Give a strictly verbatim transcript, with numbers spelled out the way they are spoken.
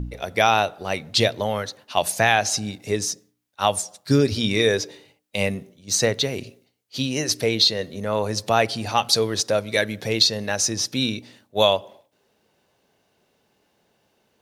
a guy like Jet Lawrence, how fast he his how good he is. And you said, Jay, he is patient. You know, his bike, he hops over stuff. You got to be patient. That's his speed. Well,